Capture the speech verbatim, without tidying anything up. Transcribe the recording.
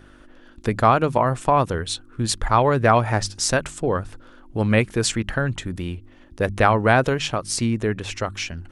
The God of our fathers, whose power thou hast set forth, will make this return to thee, that thou rather shalt see their destruction.